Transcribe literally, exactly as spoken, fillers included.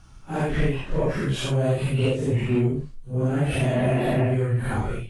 I pick portraits so I can get them to you. When I can, I can give you a copy.